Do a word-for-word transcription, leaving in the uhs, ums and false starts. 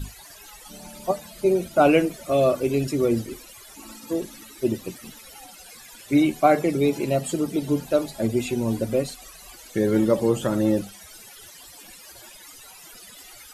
और think talent uh, agency wise way. So he looked at me. We parted ways in absolutely good terms. I wish him all the best. Farewell का post आने